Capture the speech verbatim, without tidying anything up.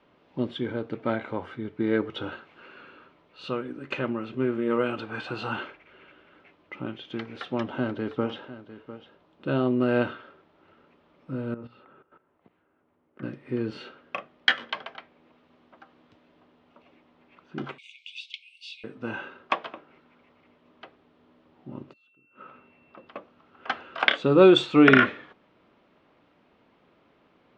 once you had the back off, you'd be able to, sorry the camera's moving around a bit as I'm trying to do this one-handed, but, handed, but down there, there's, there is, I think you can just see it there. One. So those three